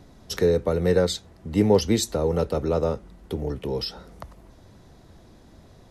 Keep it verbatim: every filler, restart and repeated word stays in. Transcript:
bosque de palmeras dimos vista a una tablada tumultuosa.